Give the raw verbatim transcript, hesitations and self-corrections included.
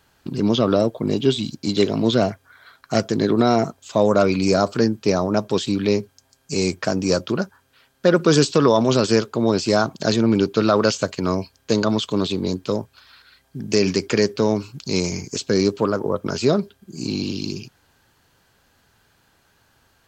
hemos hablado con ellos y, y llegamos a, a tener una favorabilidad frente a una posible eh, candidatura. Pero pues esto lo vamos a hacer, como decía hace unos minutos Laura, hasta que no tengamos conocimiento del decreto eh, expedido por la gobernación y